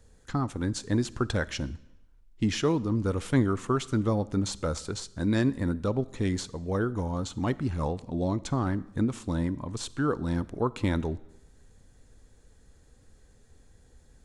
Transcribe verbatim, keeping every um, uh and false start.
confidence in its protection. He showed them that a finger first enveloped in asbestos and then in a double case of wire gauze might be held a long time in the flame of a spirit lamp or candle.